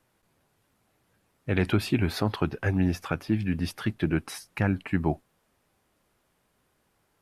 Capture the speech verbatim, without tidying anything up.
Elle est aussi le centre administratif du district de Tskhaltubo.